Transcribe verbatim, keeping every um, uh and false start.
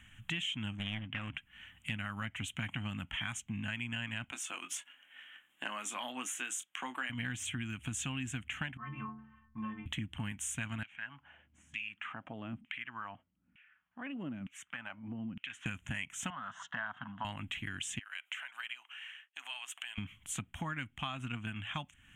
edition of The Antidote in our retrospective on the past ninety-nine episodes. Now, as always, this program airs through the facilities of Trent Radio, ninety-two point seven F M, C F F F Peterborough. I really want to spend a moment just to thank some of the staff and volunteers here at Trent Radio who've always been supportive, positive, and helpful